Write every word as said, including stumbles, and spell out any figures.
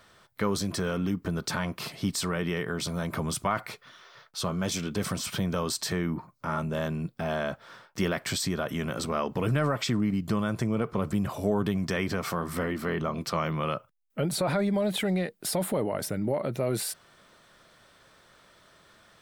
goes into a loop in the tank, heats the radiators, and then comes back. So I measure the difference between those two, and then uh, the electricity of that unit as well. But I've never actually really done anything with it, but I've been hoarding data for a very, very long time with it. And so how are you monitoring it software-wise then? What are those...